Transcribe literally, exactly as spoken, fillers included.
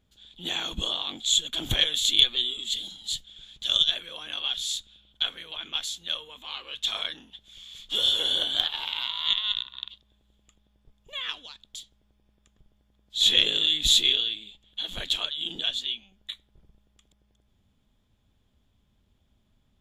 now belongs to the Confederacy of Illusions. Tell every one of us, everyone must know of our return. Now what? Silly, silly, have I taught you nothing?